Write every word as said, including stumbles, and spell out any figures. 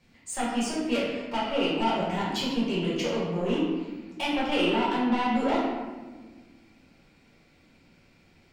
Sau khi xuất viện, có thể qua ở tạm trước khi tìm được chỗ ở mới. Em có thể lo ăn ba bữa.